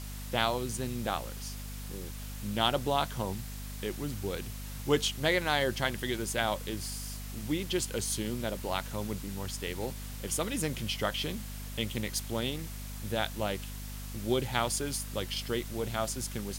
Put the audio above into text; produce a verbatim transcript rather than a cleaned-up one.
thousand dollars. Mm. Not a block home. It was wood. Which Megan and I are trying to figure this out is we just assume that a block home would be more stable. If somebody's in construction and can explain that like wood houses, like straight wood houses can withstand